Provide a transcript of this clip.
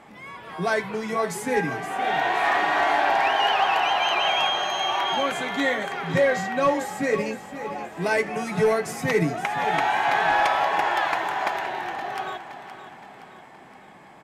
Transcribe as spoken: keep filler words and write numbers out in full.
like New York City. Once again, there's no city like New York City.